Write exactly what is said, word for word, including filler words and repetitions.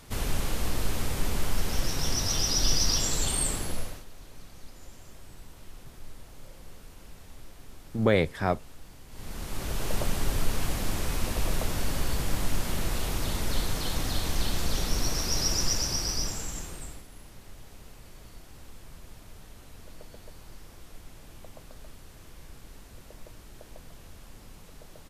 เบรกครับ